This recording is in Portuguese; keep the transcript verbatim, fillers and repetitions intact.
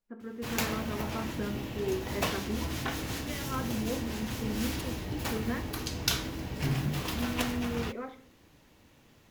Essa professora ela estava passando por essa rua, que é lá do morro, a gente tem muitos tipos, né? E eu acho que